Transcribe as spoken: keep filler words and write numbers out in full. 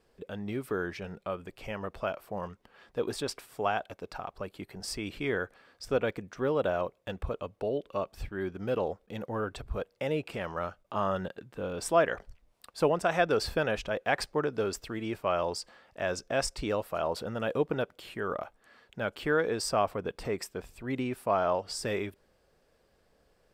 a new version of the camera platform that was just flat at the top, like you can see here, so that I could drill it out and put a bolt up through the middle in order to put any camera on the slider. So once I had those finished, I exported those three D files as S T L files, and then I opened up Cura. Now Cura is software that takes the three D file saved